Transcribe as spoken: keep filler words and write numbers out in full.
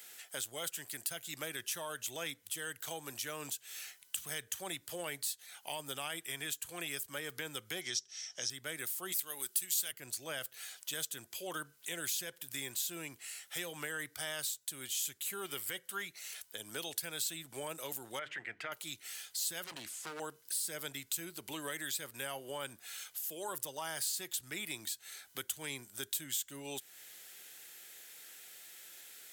as Western Kentucky made a charge late. Jared Coleman Jones had twenty points on the night, and his twentieth may have been the biggest as he made a free throw with two seconds left. Justin Porter intercepted the ensuing Hail Mary pass to secure the victory, and Middle Tennessee won over Western Kentucky seventy-four seventy-two. The Blue Raiders have now won four of the last six meetings between the two schools.